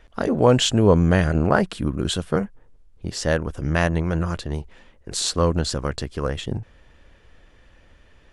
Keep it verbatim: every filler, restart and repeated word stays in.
"I once knew a man like you, Lucifer," he said with a maddening monotony and slowness of articulation.